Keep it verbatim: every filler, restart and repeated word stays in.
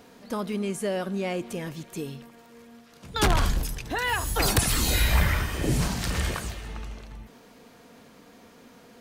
Tendunezor n'y a été invité.